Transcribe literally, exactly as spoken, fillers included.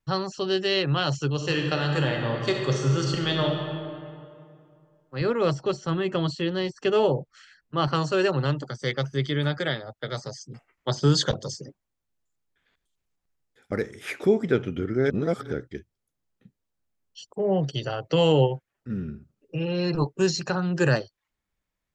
半袖でまあ過ごせるかなくらいの結構涼しめの、まあ、夜は少し寒いかもしれないですけど、まあ半袖でもなんとか生活できるなくらいの暖かさですね。まあ涼しかったですね。あれ、飛行機だとどれぐらい長くだっけ？飛行機だと、うん。えー、ろくじかんぐらい。